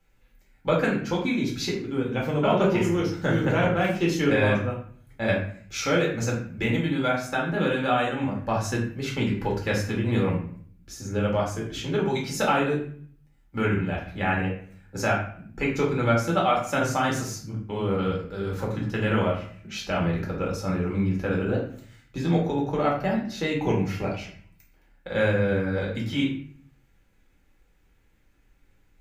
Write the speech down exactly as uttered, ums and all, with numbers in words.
Bakın çok ilginç bir şey. Lafını balla kestim. Ben, ben kesiyorum evet. bazen. Evet. Şöyle mesela benim üniversitemde böyle bir ayrım var. Bahsetmiş miydik podcast'te bilmiyorum. Sizlere bahsetmişimdir. Bu ikisi ayrı bölümler. Yani mesela pek çok üniversitede Arts and Sciences fakülteleri var. İşte Amerika'da, sanıyorum İngiltere'de de. Bizim okulu kurarken şey kurmuşlar. Ee, iki